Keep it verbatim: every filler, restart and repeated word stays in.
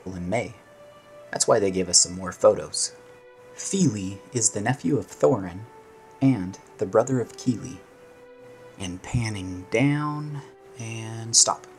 in May. That's why they gave us some more photos. Fili is the nephew of Thorin and the brother of Kili. And panning down and stop.